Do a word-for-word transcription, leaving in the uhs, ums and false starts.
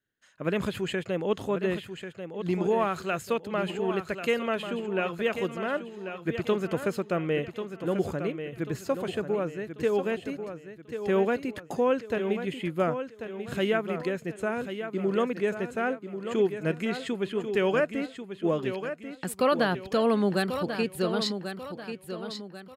אבל הם חשבו שיש להם עוד חודש, למרוח, לעשות משהו, לתקן משהו, להרוויח עוד זמן, ופתאום זה תופס אותם לא מוכנים, ובסוף השבוע הזה, תיאורטית, תיאורטית, כל תלמיד ישיבה חייב להתגייס לצה"ל, אם הוא לא מתגייס לצה"ל, שוב, נדגיש שוב ושוב, תיאורטית, הוא עריק. אז כל עוד הפטור לא מעוגן חוקית, זה אומר ש...